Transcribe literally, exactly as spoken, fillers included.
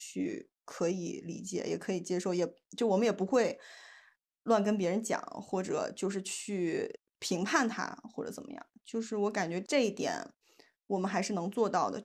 许可以理解，也可以接受，也就我们也不会乱跟别人讲，或者就是去评判他或者怎么样。就是我感觉这一点我们还是能做到的。